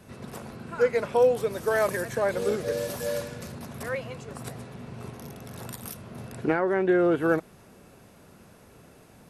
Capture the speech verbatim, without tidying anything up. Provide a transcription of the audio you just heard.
digging holes in the ground here trying to move it. Very interesting. So now what we're going to do is we're going to